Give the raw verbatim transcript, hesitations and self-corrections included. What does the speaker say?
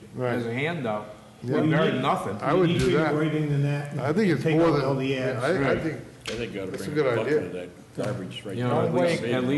Right. As a handout. Yeah. Regarding nothing. I would do that. Writing than that. I think it's more than all the ads. I, I think. I think you got to bring a bucket of that garbage right now.